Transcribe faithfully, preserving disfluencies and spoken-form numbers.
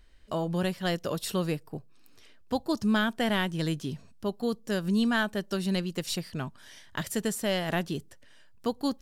o oborech, ale je to o člověku. Pokud máte rádi lidi, pokud vnímáte to, že nevíte všechno a chcete se radit, pokud